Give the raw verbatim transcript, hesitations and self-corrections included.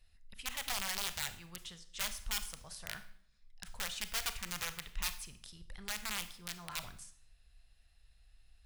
If you had no money about you, which is just possible, sir, of course you'd better turn it over to Patsy to keep and let her make you an allowance.